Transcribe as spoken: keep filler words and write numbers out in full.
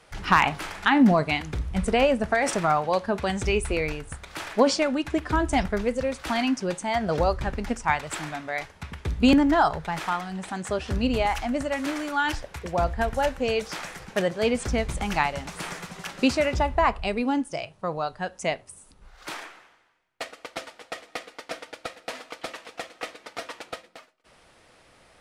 Hi, I'm Morgan, and today is the first of our World Cup Wednesday series. We'll share weekly content for visitors planning to attend the World Cup in Qatar this November. Be in the know by following us on social media and visit our newly launched World Cup webpage for the latest tips and guidance. Be sure to check back every Wednesday for World Cup tips.